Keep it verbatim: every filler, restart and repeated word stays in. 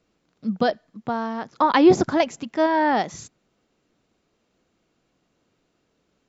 bird parks oh I used to collect stickers